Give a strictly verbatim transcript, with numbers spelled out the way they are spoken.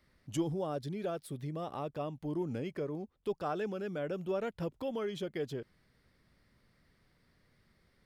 જો હું આજની રાત સુધીમાં આ કામ પૂરું નહીં કરું, તો કાલે મને મેડમ દ્વારા ઠપકો મળી શકે છે.